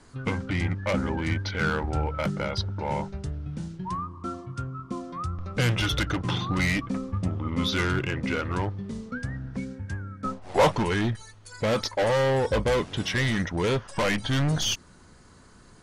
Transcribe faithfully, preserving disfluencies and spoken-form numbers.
of being utterly terrible at basketball. And just a complete loser in general. Luckily, that's all about to change with Titans.